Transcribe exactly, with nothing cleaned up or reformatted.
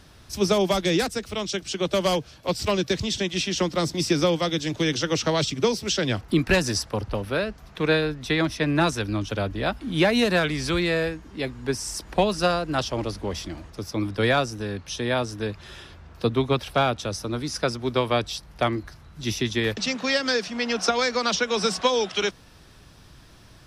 Za uwagę Jacek Frączek przygotował od strony technicznej dzisiejszą transmisję. Za uwagę dziękuję. Grzegorz Hałasik. Do usłyszenia. Imprezy sportowe, które dzieją się na zewnątrz radia. Ja je realizuję jakby spoza naszą rozgłośnią. To są dojazdy, przyjazdy. To długo trwa, trzeba stanowiska zbudować tam, gdzie się dzieje. Dziękujemy w imieniu całego naszego zespołu, który...